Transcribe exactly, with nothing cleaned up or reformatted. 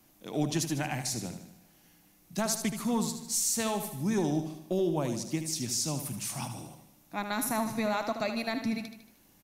or just in an accident. That's because self-will always gets yourself in trouble. Karena self-will atau keinginan diri